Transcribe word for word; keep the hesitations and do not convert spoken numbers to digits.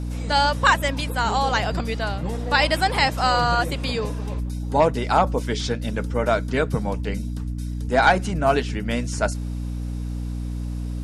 The parts and bits are all like a computer, but it doesn't have a C P U. While they are proficient in the product they're promoting, their I T knowledge remains suspect.